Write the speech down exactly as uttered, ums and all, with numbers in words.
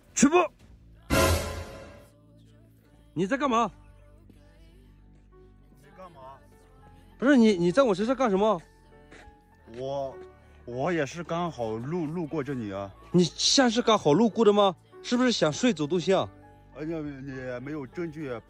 吃播，你在干嘛？你在干嘛？不是你，你在我身上干什么？我，我也是刚好路路过这里啊。你现在是刚好路过的吗？是不是想睡走东西啊？哎呀，也没有证据